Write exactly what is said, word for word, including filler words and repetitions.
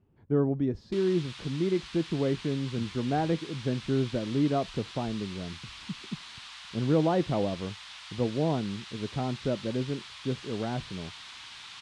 There will be a series of comedic situations and dramatic adventures that lead up to finding them. In real life, however, the one is a concept that isn't just irrational.